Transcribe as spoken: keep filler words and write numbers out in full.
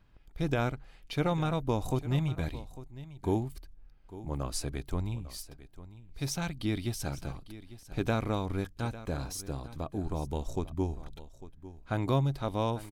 پدر چرا مرا با خود نمیبری؟ گفت مناسب تو نیست. پسر گریه سر داد. پدر را رقت دست داد و او را با خود برد. هنگام طواف